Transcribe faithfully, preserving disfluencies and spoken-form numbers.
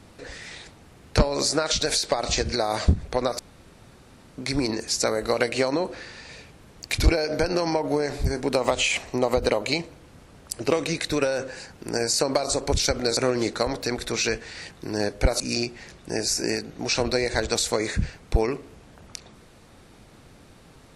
To znaczne wsparcie dla ponad gmin z całego regionu, które będą mogły wybudować nowe drogi. Drogi, które są bardzo potrzebne rolnikom, tym, którzy pracują i muszą dojechać do swoich pól.